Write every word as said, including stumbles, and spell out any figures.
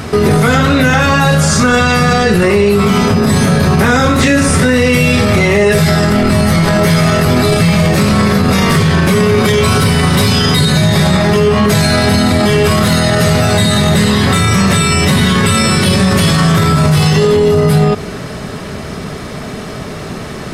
If I'm not smiling, I'm just thinking.